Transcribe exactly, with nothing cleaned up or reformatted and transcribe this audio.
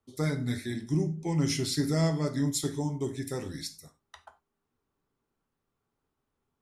Sostenne che il gruppo necessitava di un secondo chitarrista.